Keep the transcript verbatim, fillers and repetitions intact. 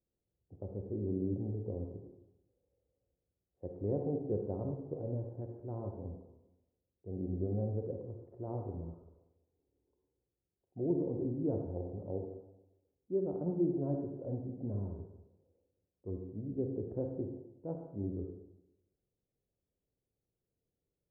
und was das für ihr Leben bedeutet. Verklärung wird damit zu einer Verklarung, denn den Jüngern wird etwas klar gemacht. Mose und Elia tauchen auf. Ihre Anwesenheit ist ein Signal. Durch sie wird bekräftigt, dass Jesus